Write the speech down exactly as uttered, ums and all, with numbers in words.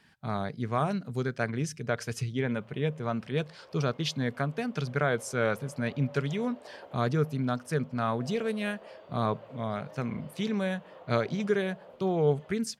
А, Иван, вот это английский, да, кстати, Елена, привет, Иван, привет, тоже отличный контент, разбирается, соответственно, интервью, а, делает именно акцент на аудирование, а, а, там, фильмы, а, игры, то, в принципе,